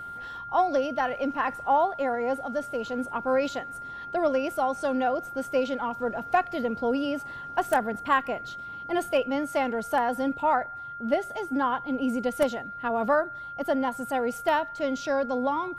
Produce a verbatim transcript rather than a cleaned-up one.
only that it impacts all areas of the station's operations. The release also notes the station offered affected employees a severance package. In a statement, Sanders says, in part, this is not an easy decision. However, it's a necessary step to ensure the long